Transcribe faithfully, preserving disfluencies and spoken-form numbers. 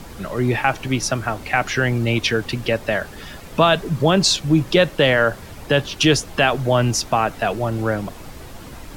or you have to be somehow capturing nature to get there. But once we get there, that's just that one spot, that one room.